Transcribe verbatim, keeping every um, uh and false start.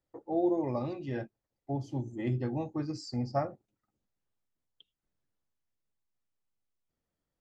Ourolândia, Poço Verde, alguma coisa assim, sabe?